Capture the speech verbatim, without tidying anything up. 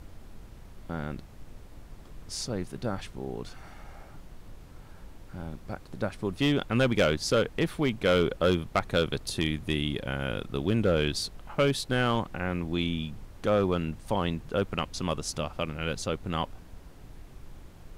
and save the dashboard. Uh, back to the dashboard view, and there we go. So if we go over back over to the uh, the Windows host now, and we go and find open up some other stuff. I don't know. Let's open up